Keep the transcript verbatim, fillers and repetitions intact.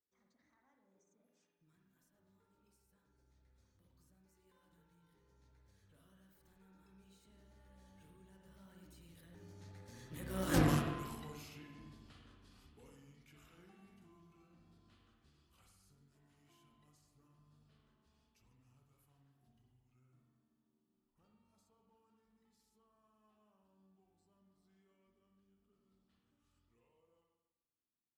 همچه خبری نیستش. من عصبانی نیستم، بغضم زیاده میره، راه رفتنم همیشه رو لبه های تیغه. نگاه من خوشی با این که خیلی دوره، خسته نمیشم اصلا چون هدفم حضوره. من عصبانی نیستم، بغضم زیاده میره، راه